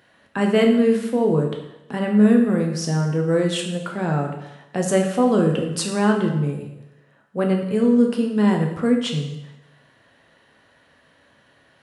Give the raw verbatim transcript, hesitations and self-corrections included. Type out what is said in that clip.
I then moved forward, and a murmuring sound arose from the crowd as they followed and surrounded me, when an ill-looking man approaching